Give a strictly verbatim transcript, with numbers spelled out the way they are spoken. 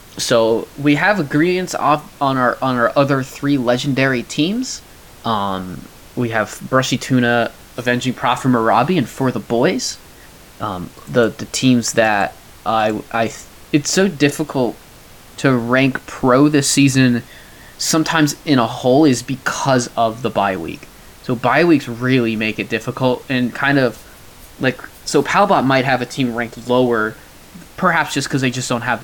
So we have agreements off on our on our other three legendary teams. Um, we have Brushy Tuna, Avenging Prophet Marabi, and For the Boys. Um, the the teams that I I it's so difficult to rank pro this season. Sometimes in a whole is because of the bye week. So bye weeks really make it difficult, and kind of like so Palbot might have a team ranked lower, perhaps just because they just don't have